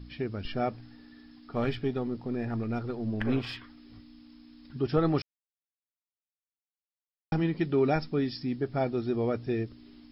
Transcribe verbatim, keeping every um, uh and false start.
شه و شب کاهش پیدا میکنه، حمل و نقل عمومیش دچار مشکل. همینه که دولت بایستی بپردازه بابت